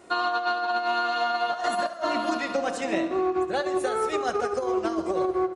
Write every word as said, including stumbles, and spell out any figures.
Zdravili budi domaćine, zdravica svima tako naokolo.